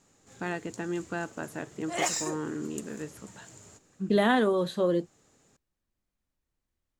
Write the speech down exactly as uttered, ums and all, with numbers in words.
para que también pueda pasar tiempo con mi bebé sopa. Claro, sobre